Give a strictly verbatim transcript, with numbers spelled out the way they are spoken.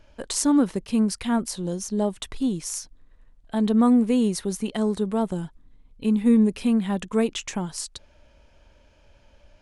But some of the king's counsellors loved peace, and among these was the elder brother, in whom the king had great trust.